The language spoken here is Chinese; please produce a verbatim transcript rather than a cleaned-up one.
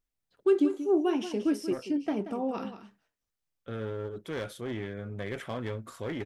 问题户外谁会随身带刀啊？呃，对啊，所以哪个场景可以